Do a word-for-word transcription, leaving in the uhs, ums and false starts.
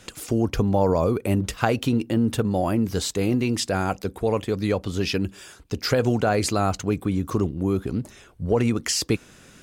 for tomorrow and taking into mind the standing start, the quality of the opposition, the travel days last week where you couldn't work them, what do you expect?